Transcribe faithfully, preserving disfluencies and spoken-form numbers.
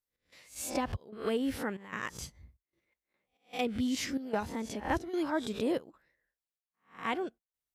step away from that and be truly authentic. That's really hard to do. I don't